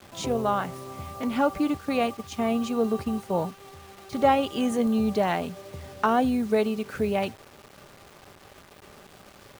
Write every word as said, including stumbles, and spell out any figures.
your life and help you to create the change you are looking for. Today is a new day. Are you ready to create